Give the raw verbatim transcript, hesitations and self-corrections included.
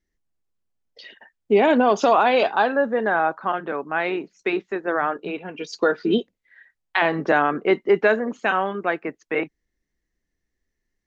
Yeah, no. So I I live in a condo. My space is around eight hundred square feet, and um, it it doesn't sound like it's big.